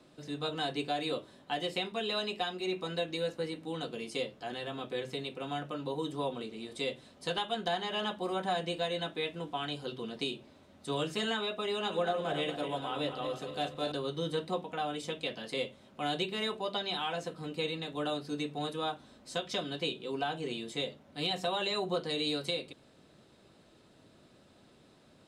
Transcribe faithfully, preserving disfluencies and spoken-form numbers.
વિભાગના અધિકારીઓ આજે સેમ્પલ લેવાની કામગીરી પંદર દિવસ પછી પૂર્ણ કરી છે। ધાનેરામાં ભેળસેળની પ્રમાણ પણ બહુ જોવા મળી રહ્યું છે, છતાં પણ ધાનેરાના પુરવઠા અધિકારીના પેટનું પાણી હલતું નથી। જો હોલસેલના વેપારીઓના ગોડાઉનમાં રેડ કરવામાં આવે તો શંકાસ્પદ વધુ જથ્થો પકડાવાની શક્યતા છે, પણ અધિકારીઓ પોતાની આળસ ખંખેરીને ગોડાઉન સુધી પહોંચવા સક્ષમ નથી એવું લાગી રહ્યું છે। અહીંયા સવાલ એ ઉભો થઈ રહ્યો છે કે